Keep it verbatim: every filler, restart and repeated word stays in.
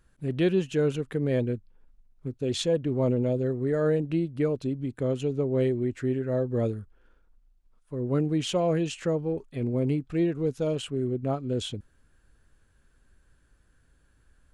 They did as Joseph commanded, but they said to one another, "We are indeed guilty because of the way we treated our brother. For when we saw his trouble and when he pleaded with us, we would not listen."